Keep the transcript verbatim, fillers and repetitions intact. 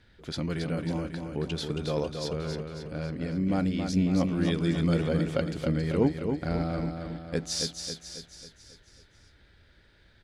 for somebody I don't like, or just for the dollar. So um, yeah, money is not really the motivating factor for me at all. Um, it's